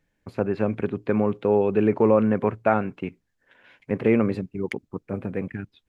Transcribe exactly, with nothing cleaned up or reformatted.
state sempre tutte molto delle colonne portanti, mentre io non mi sentivo po- portata in cazzo.